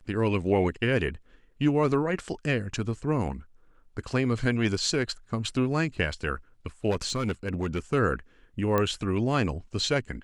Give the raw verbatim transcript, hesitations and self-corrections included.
The Earl of Warwick added, "You are the rightful heir to the throne. The claim of Henry the Sixth comes through Lancaster, the fourth son of Edward the Third, yours through Lionel the Second.